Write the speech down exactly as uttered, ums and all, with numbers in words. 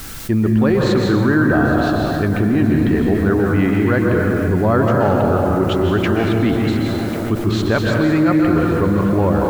In the place of the rear dice and communion table, there will be erected the large altar which the ritual speaks, with the steps leading up to it from the floor.